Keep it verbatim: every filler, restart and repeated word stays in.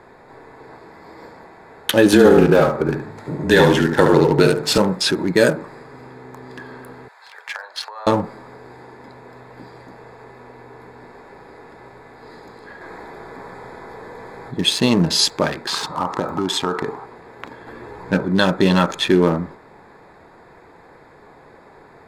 I zeroed it out, but it, they always recover a little bit. So let's see what we get. Turn slow. You're seeing the spikes off that boost circuit. That would not be enough to um,